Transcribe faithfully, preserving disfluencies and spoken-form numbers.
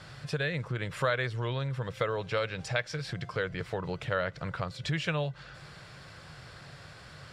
today, including Friday's ruling from a federal judge in Texas who declared the Affordable Care Act unconstitutional,